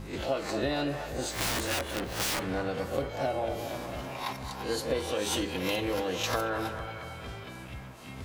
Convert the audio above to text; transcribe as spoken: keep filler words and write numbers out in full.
He plugs it in. This is different. And then the foot pedal. This is basically so you can manually turn